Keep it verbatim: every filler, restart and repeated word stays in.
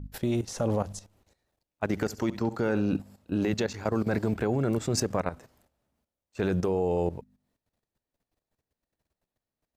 fi salvați. Adică spui tu că legea și harul merg împreună, nu sunt separate. Cele două